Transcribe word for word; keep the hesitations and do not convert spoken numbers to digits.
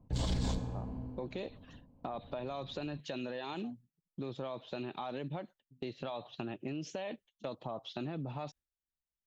हाँ। ओके। आ, पहला ऑप्शन है चंद्रयान, दूसरा ऑप्शन है आर्यभट्ट, तीसरा ऑप्शन है इनसैट, चौथा ऑप्शन है भास्कर।